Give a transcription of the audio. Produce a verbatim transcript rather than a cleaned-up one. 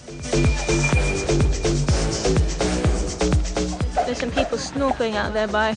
There's some people snorkeling out there by